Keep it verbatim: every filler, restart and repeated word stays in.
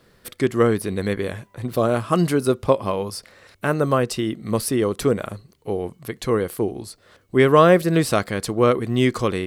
good roads in Namibia and via hundreds of potholes and the mighty Mosi Ottuna, or Victoria Falls, we arrived in Lusaka to work with new colleagues